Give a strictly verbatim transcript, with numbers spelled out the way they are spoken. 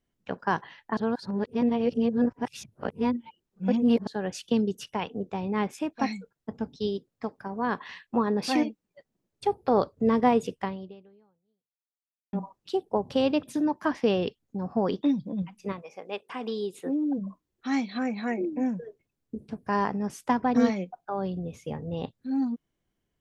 とか、あ、そろそろ現代英文の学習を現代これにそろ試験日近いみたいな切羽詰まった時とかは、もうあの週、はい、ちょっと長い時間入れるように、結構系列のカフェの方行きがちなんですよね。うんうん、タリーズ、うん、はいはいはい、うん、とかあのスタバに行くこと多いんですよね。はい、うん